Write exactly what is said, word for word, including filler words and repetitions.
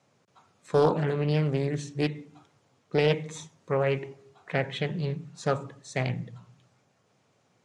Four aluminum wheels with plates provide traction in soft sand.